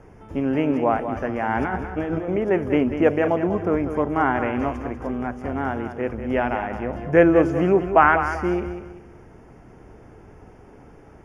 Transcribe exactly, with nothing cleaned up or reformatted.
in lingua italiana. Nel duemilaventi abbiamo dovuto informare i nostri connazionali per via radio dello svilupparsi